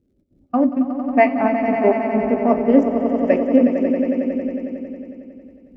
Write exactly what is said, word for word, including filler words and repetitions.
How do you expect us to support this effectively?